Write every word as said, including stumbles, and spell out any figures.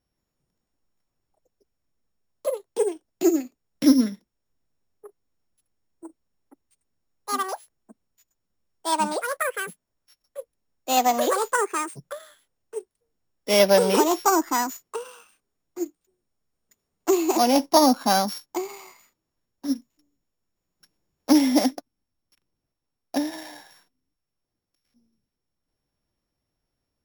Tiffany. Tiffany. Una esponja. Una esponja.